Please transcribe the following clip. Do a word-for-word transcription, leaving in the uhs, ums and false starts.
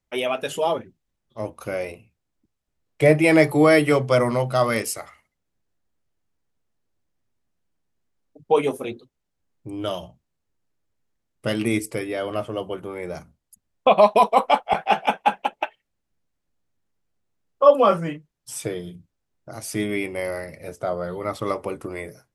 para llevarte suave. Ok. ¿Qué tiene cuello pero no cabeza? Un pollo frito. No, perdiste ya una sola oportunidad. ¿Cómo así? Sí, así vine esta vez, una sola oportunidad.